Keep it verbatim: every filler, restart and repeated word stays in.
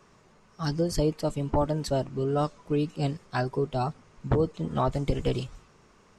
Other sites of importance were Bullock Creek and Algota, both in Northern Territory.